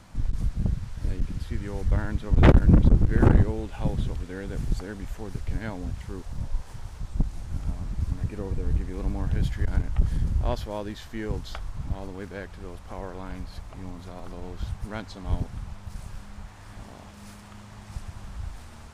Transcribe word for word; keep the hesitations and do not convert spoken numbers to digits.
Uh, you can see the old barns over there, and there's a very old house over there that was there before the canal went through. Uh, when I get over there, I'll give you a little more history on it. Also, all these fields, all the way back to those power lines, he owns all those, rents them out.